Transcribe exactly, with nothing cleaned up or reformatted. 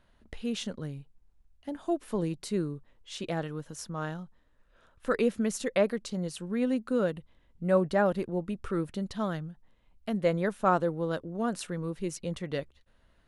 patiently, and hopefully, too," she added with a smile, "for if Mister Egerton is really good, no doubt it will be proved in time, and then your father will at once remove his interdict.